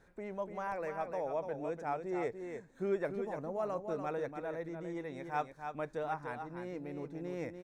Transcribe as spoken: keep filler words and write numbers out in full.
ปี้มากๆเลยครับต้องบอกว่าเป็นมื้อเช้าที่คืออย่างที่บอกนะว่าเราตื่นมาเราอยากกินอะไรดีๆอะไรอย่างเงี้ยครับมาเจออาหารที่นี่เมนูที่นี่